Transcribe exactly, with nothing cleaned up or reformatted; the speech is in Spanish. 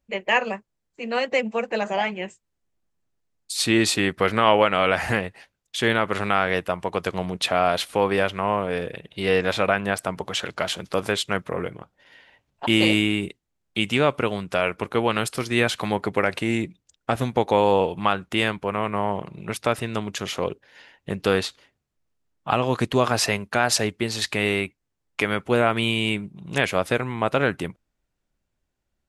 de Carla. Si no te importan las arañas. Sí, sí, pues no, bueno, la- soy una persona que tampoco tengo muchas fobias, ¿no? Eh, y de las arañas tampoco es el caso, entonces no hay problema. Ok. Y, y te iba a preguntar, porque bueno, estos días como que por aquí hace un poco mal tiempo, ¿no? No, no está haciendo mucho sol. Entonces, algo que tú hagas en casa y pienses que, que me pueda a mí, eso, hacer matar el tiempo.